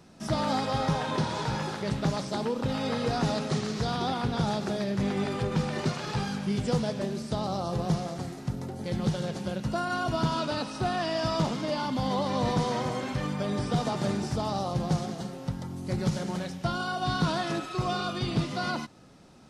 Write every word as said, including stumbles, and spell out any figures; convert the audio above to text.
Que estabas aburrida sin ganas de mí, y yo me pensaba que no te despertaba deseos de amor. Pensaba, pensaba que yo te molestaba en tu habitación.